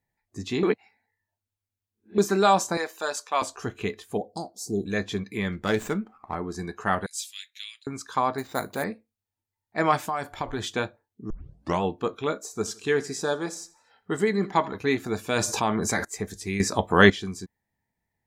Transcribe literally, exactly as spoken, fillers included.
Did you? It was the last day of first-class cricket for absolute legend Ian Botham. I was in the crowd at Spike Gardens, Cardiff that day. M I five published a roll booklet to the security service, revealing publicly for the first time its activities, operations,